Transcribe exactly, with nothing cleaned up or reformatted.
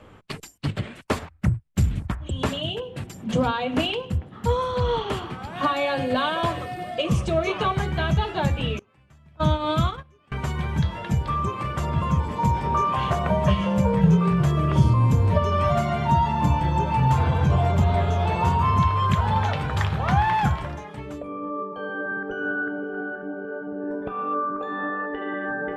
Cleaning, driving. Hay Allah, एक story तो हमारे दादा दादी. हाँ.